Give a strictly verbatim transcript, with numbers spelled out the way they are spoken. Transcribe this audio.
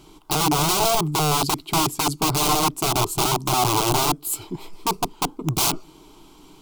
And all of the music choices were highlights. I will save them for highlights. But